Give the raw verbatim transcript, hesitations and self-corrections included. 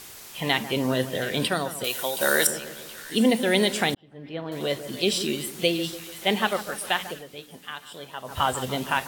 connecting with their internal stakeholders, even if they're in the trenches and dealing with the issues, they then have a perspective that they can actually have a positive impact